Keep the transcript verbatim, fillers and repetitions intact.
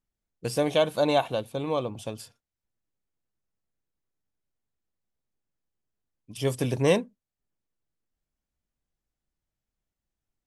بس انا مش عارف انهي احلى، الفيلم ولا المسلسل. انت شفت الاتنين؟